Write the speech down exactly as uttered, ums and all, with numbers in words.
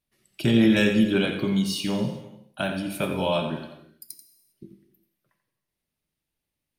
Quel est l'avis de la commission ? Avis favorable.